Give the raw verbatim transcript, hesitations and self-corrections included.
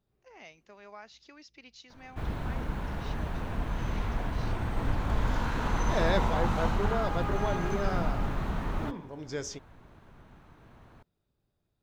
É, então eu acho que o espiritismo é onde mais existe hoje, né? É, vai, vai para uma, vai para uma linha, hum, vamos dizer assim,